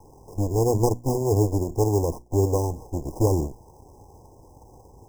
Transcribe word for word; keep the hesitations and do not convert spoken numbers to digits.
Si bien advertido desde el director de la escuela oficial